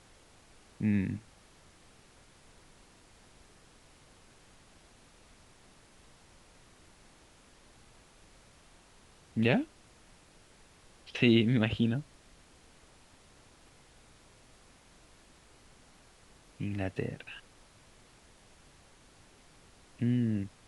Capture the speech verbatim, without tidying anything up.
Mm, ¿ya? Sí, me imagino. Inglaterra. Mm,